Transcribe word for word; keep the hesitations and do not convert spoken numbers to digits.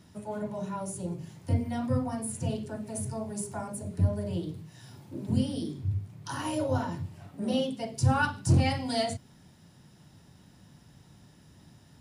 affordable housing, the number one state for fiscal responsibility. We, Iowa, made the top ten list.